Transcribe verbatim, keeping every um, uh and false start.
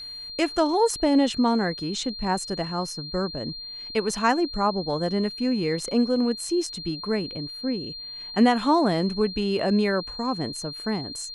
If the whole Spanish monarchy should pass to the House of Bourbon, it was highly probable that in a few years England would cease to be great and free, and that Holland would be a mere province of France.